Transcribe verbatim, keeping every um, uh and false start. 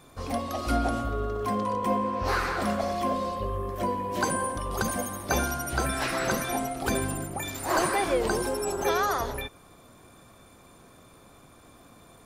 Oobaroo.